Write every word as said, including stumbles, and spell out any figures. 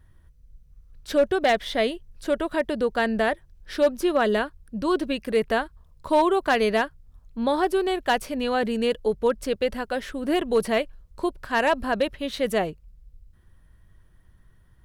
ছোট ব্যবসায়ী, ছোটখাটো দোকানদার, সবজিওয়ালা, দুধ বিক্রেতা, ক্ষৌরকারেরা মহাজনের কাছে নেওয়া ঋণের ওপর চেপে থাকা সুদের বোঝায় খুব খারাপভাবে ফেঁসে যায়।